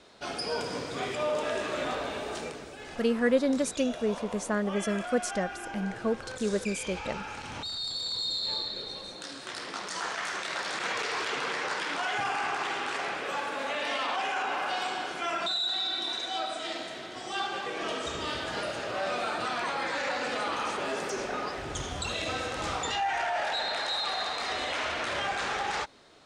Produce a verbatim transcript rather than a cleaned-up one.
But he heard it indistinctly through the sound of his own footsteps and hoped he was mistaken.